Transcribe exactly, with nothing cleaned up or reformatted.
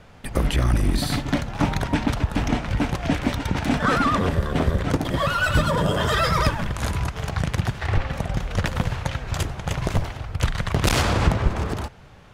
of Johnny's.